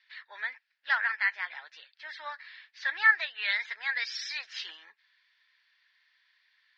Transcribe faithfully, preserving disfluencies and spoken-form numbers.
我们要让大家了解，就是说什么样的人，什么样的事情